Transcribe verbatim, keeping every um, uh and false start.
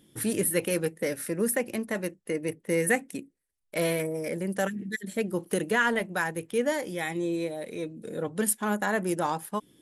في الزكاة بت... فلوسك انت بت... بتزكي. آه اللي انت رايح بقى الحج وبترجع لك بعد كده، يعني آه، ربنا سبحانه وتعالى بيضاعفها